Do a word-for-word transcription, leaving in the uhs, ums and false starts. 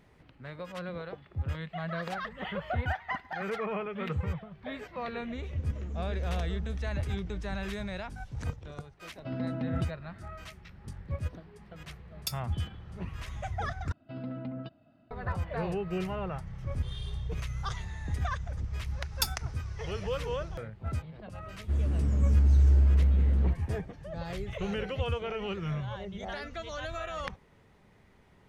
मेरे को फॉलो करो, रोहित मांडवकर मेरे को फॉलो करो, प्लीज फॉलो मी। और यूट्यूब चैनल यूट्यूब चैनल भी है मेरा, तो उसको सब्सक्राइब जरूर करना। हाँ वो गोलमाल वाला बोल बोल बोल गाइस, तुम मेरे को फॉलो करो, बोल ईशान को फॉलो करो।